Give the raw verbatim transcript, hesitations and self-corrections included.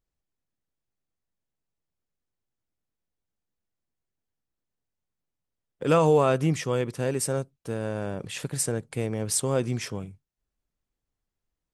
لا هو قديم شوية، بيتهيألي سنة آه، مش فاكر سنة كام يعني، بس هو قديم شوية.